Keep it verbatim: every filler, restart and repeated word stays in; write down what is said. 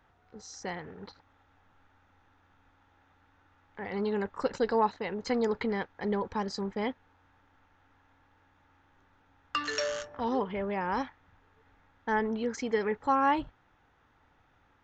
send. Alright, and then you're going to quickly go off it and pretend you're looking at a notepad or something. Oh, here we are. And you'll see the reply.